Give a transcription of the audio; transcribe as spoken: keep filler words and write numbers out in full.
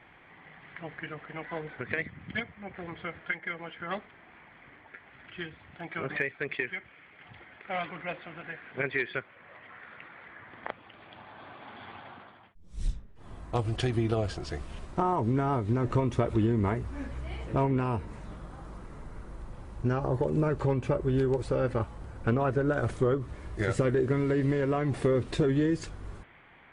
Okay, okay, no problem. Okay? Yep, no problem, sir. Thank you very much for your help. Cheers. Thank you very okay, much. Thank you. Yep. Have a good rest of the day. And you, sir. Open T V licensing. Oh, no, no contract with you, mate. Oh, no. No, I've got no contract with you whatsoever. And I had a letter through yeah. to say that you're going to leave me alone for two years.